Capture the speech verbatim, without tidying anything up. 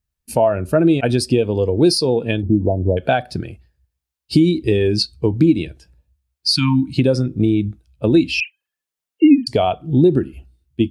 far in front of me. I just give a little whistle and he runs right back to me. He is obedient. So he doesn't need a leash. He's got liberty